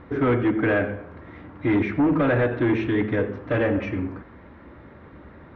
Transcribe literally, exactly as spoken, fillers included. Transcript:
földjükre, és munkalehetőséget teremtsünk.